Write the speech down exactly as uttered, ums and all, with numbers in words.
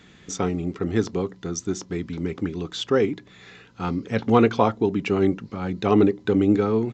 signing from his book, Does This Baby Make Me Look Straight? Um, at one o'clock, we'll be joined by Dominic Domingo.